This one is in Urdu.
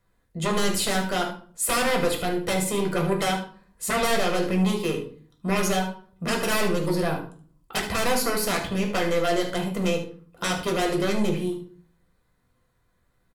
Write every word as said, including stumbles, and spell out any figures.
جنید شاہ کا سارا بچپن تحصیل کہوٹہ ضلع راولپنڈی کے موضع بھکرال میں گزرا۔ اٹھارہ سو ساٹھ میں پڑنے والے قحط میں آپ کے والدین نے بھی